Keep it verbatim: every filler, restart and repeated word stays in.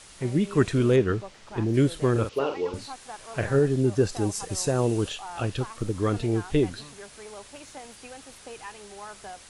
A week or two later, in the New Smyrna flatwoods, I heard in the distance a sound which I took for the grunting of pigs.